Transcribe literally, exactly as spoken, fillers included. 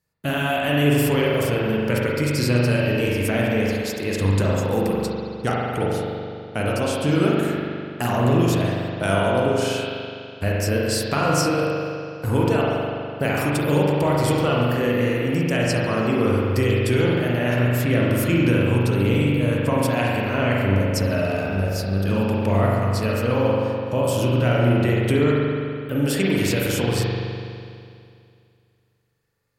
Uh, en even voor je even in perspectief te zetten, in negentien vijfennegentig is het eerste hotel geopend. Ja, klopt. En dat was natuurlijk... El Andalus, hè? El Andalus. Het uh, Spaanse hotel. Nou ja, goed, Europa Park die zocht namelijk uh, in die tijd zeg maar een nieuwe directeur. En eigenlijk via een bevriende hotelier uh, kwam ze eigenlijk in aanraking met, uh, met, met Europa Park. Want ze zeiden van, oh, oh, ze zoeken daar een nieuwe directeur. En misschien moet je eens even solliciteren.